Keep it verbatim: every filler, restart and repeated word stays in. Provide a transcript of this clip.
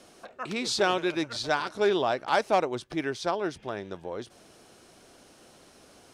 He sounded exactly like, I thought it was Peter Sellers playing the voice.